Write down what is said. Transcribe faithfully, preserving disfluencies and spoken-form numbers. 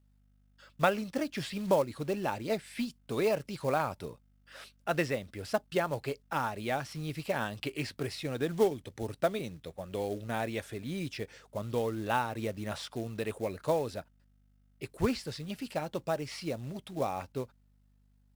Ma l'intreccio simbolico dell'aria è fitto e articolato. Ad esempio, sappiamo che aria significa anche espressione del volto, portamento, quando ho un'aria felice, quando ho l'aria di nascondere qualcosa. E questo significato pare sia mutuato